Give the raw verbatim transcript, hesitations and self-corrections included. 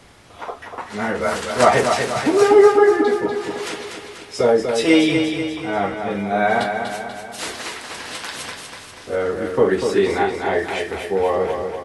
No, right, right, right, right, right. No, you're very difficult. So, so T um, in there. Uh, we've probably seen that H before.